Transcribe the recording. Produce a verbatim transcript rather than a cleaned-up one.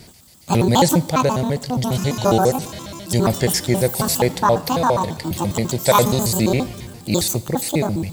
no mesmo parâmetro de rigor de uma pesquisa conceitual teórica. Então, tento traduzir isso para o filme.